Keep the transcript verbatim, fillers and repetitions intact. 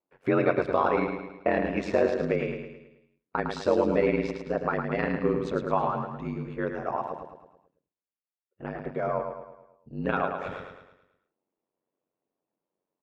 feeling up his body, and he says to me, "I'm so amazed that my man boobs are gone. Do you hear that often?" And I have to go, "No."